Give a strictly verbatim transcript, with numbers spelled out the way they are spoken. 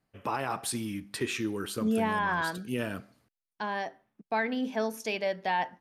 biopsy tissue or something. Yeah. Almost. Yeah. Uh, Barney Hill stated that